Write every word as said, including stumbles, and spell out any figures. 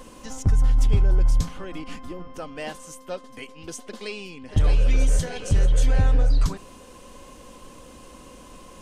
just cause Taylor looks pretty. Your dumb ass is stuck dating Mister Clean. Don't be such a drama queen.